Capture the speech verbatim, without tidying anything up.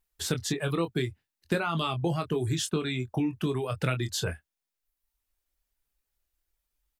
v srdci Evropy, která má bohatou historii, kulturu a tradice.